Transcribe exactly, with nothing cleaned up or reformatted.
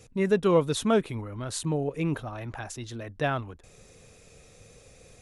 Near the door of the smoking room, a small incline passage led downward.